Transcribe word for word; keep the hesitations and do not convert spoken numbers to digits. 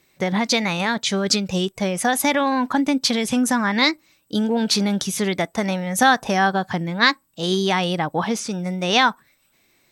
하잖아요. 주어진 데이터에서 새로운 컨텐츠를 생성하는 인공지능 기술을 나타내면서 대화가 가능한 에이아이라고 할 수 있는데요.